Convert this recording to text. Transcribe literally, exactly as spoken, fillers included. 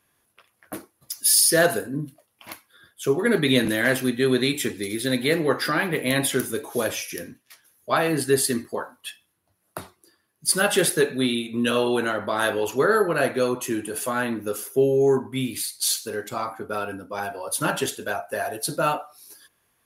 seven. So we're going to begin there as we do with each of these. And again, we're trying to answer the question, why is this important? It's not just that we know in our Bibles, where would I go to to find the four beasts that are talked about in the Bible? It's not just about that. It's about